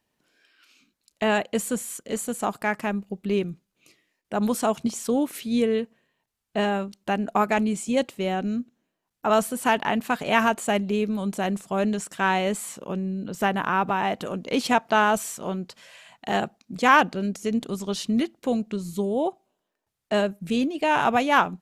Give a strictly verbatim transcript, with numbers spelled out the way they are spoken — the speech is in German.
äh, ist es, ist es auch gar kein Problem. Da muss auch nicht so viel äh, dann organisiert werden. Aber es ist halt einfach, er hat sein Leben und seinen Freundeskreis und seine Arbeit und ich habe das. Und äh, ja, dann sind unsere Schnittpunkte so äh, weniger. Aber ja,